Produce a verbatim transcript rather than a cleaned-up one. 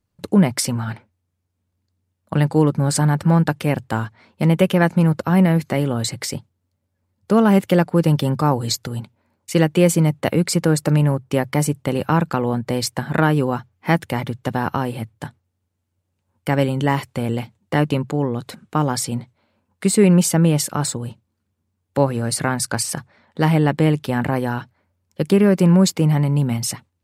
uneksimaan. Olen kuullut nuo sanat monta kertaa, ja ne tekevät minut aina yhtä iloiseksi. Tuolla hetkellä kuitenkin kauhistuin, sillä tiesin, että yksitoista minuuttia käsitteli arkaluonteista, rajua, hätkähdyttävää aihetta. Kävelin lähteelle, täytin pullot, palasin, kysyin missä mies asui. Pohjois-Ranskassa, lähellä Belgian rajaa, ja kirjoitin muistiin hänen nimensä.